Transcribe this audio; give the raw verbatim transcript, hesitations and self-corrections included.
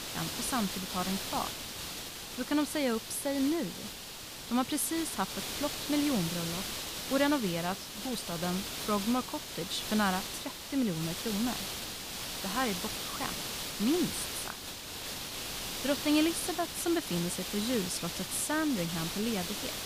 och samtidigt ha den kvar. Då kan de säga upp sig nu. De har precis haft ett flott miljonbröllop och renoverat bostaden Frogmore Cottage för nära trettio miljoner kronor. Det här är bortskämt, minst sagt. Drottning Elizabeth, som befinner sig på julslottet Sandringham på ledighet,